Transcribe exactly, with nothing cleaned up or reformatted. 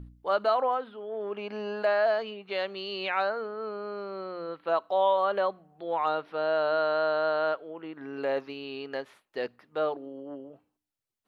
وبرزوا لله جميعا فقال الضعفاء للذين استكبروا